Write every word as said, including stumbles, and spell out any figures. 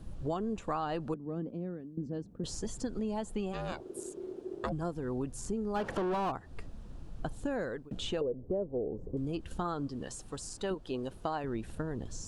One tribe would run errands as persistently as the ants. Another would sing like the lark. A third would show a devil's innate fondness for stoking a fiery furnace.